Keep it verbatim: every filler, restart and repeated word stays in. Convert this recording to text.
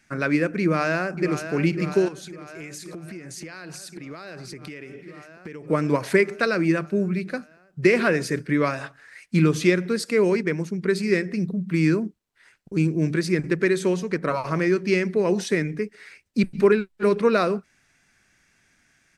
La vida privada de los políticos es confidencial, es privada si se quiere, pero cuando afecta la vida pública, deja de ser privada. Y lo cierto es que hoy vemos un presidente incumplido, un presidente perezoso que trabaja medio tiempo, ausente, y por el otro lado,